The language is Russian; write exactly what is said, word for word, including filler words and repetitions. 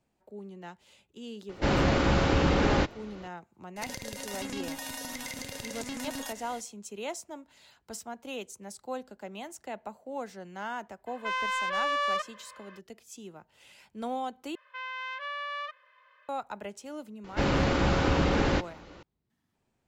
Акунина и его Акунина «Монархия и Пелагея». И вот мне показалось интересным посмотреть, насколько Каменская похожа на такого персонажа классического детектива. Но ты обратила внимание на другое.